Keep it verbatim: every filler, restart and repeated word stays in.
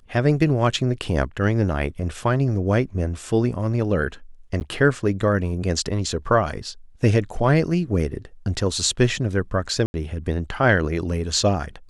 Having been watching the camp during the night and finding the white men fully on the alert and carefully guarding against any surprise, they had quietly waited until suspicion of their proximity had been entirely laid aside.